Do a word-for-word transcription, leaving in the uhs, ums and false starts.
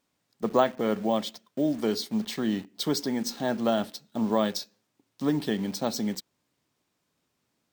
The blackbird watched all this from the tree, twisting its head left and right, blinking and tutting its